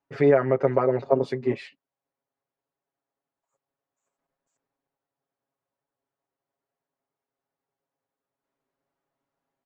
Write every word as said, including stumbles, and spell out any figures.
في إيه عامةً بعد ما تخلّص الجيش؟